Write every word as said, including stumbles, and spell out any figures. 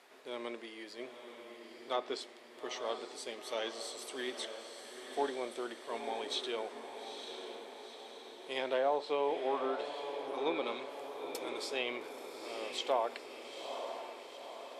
that I'm going to be using. Not this push rod, but the same size. This is three eighths forty-one thirty chrome moly steel. And I also ordered aluminum in the same uh, stock.